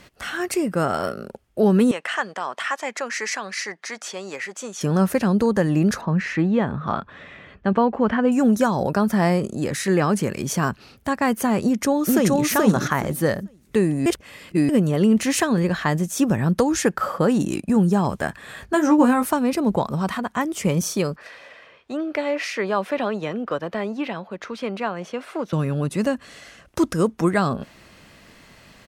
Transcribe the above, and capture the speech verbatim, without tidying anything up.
它这个我们也看到，它在正式上市之前也是进行了非常多的临床实验哈。那包括它的用药，我刚才也是了解了一下，大概在一周岁以上的孩子，对于这个年龄之上的这个孩子基本上都是可以用药的。那如果要是范围这么广的话，它的安全性应该是要非常严格的，但依然会出现这样的一些副作用，我觉得不得不让